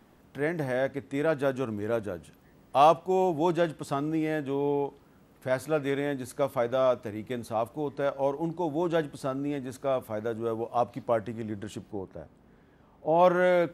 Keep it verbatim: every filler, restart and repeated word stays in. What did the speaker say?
Trend है कि तेरा जज और मेरा जज, आपको वो जज पसंद नहीं है जो फैसला दे रहे हैं जिसका फ़ायदा तहरीक इंसाफ को होता है, और उनको वो जज पसंद नहीं है जिसका फ़ायदा जो है वो आपकी पार्टी की लीडरशिप को होता है। और